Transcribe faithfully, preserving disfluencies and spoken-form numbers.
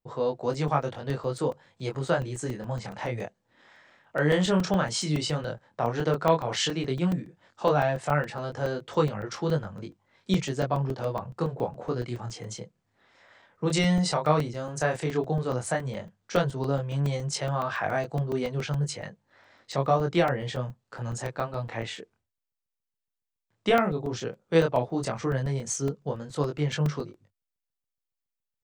和国际化的团队合作也不算离自己的梦想太远。而人生充满戏剧性的导致他高考失利的英语，后来反而成了他脱颖而出的能力，一直在帮助他往更广阔的地方前进。如今小高已经在非洲工作了三年，赚足了明年前往海外攻读研究生的钱。小高的第二人生可能才刚刚开始。第二个故事，为了保护讲述人的隐私，我们做了变声处理。